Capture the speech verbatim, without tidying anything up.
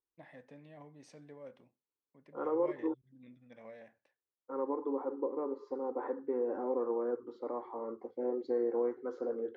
ناحية تانية هو بيسلي وقته، وتبقى انا هواية برضو يعني من ضمن الهوايات. انا برضو بحب اقرا، بس انا بحب اقرا روايات بصراحة، انت فاهم، زي رواية مثلا